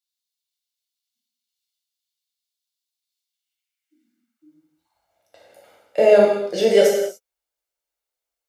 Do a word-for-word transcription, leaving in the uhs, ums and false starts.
Euh, je veux dire,